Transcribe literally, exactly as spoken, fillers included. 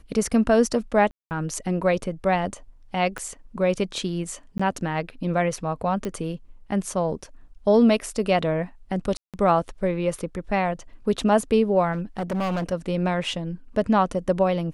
It is composed of breadcrumbs and grated bread, eggs, grated cheese, nutmeg in very small quantity, and salt, all mixed together and put in broth previously prepared, which must be warm at the moment of the immersion, but not at the boiling